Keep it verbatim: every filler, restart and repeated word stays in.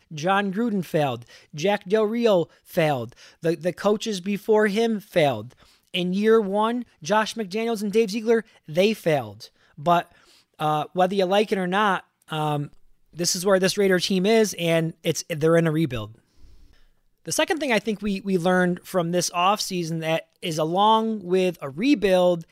John Gruden failed. Jack Del Rio failed. The, the coaches before him failed. In year one, Josh McDaniels and Dave Ziegler, they failed. But uh, whether you like it or not, um, this is where this Raider team is, and it's they're in a rebuild. The second thing I think we we learned from this offseason that is along with a rebuild